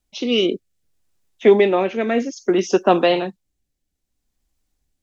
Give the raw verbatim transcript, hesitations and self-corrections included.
filme nórdico é mais explícito também, né?